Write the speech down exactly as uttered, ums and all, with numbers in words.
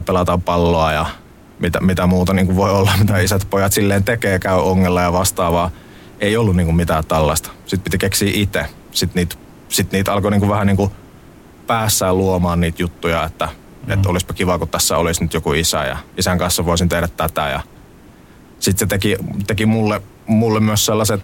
pelataan palloa ja mitä, mitä muuta niin kuin voi olla, mitä isät pojat silleen tekee, käy ongella ja vastaavaa. Ei ollut niin kuin mitään tällaista. Sitten piti keksiä itse. Sitten niitä, sit niitä alkoi niin kuin vähän niin kuin päässään luomaan niitä juttuja, että, mm. että olisipa kiva, kun tässä olisi nyt joku isä ja isän kanssa voisin tehdä tätä. Ja sitten se teki, teki mulle, mulle myös sellaiset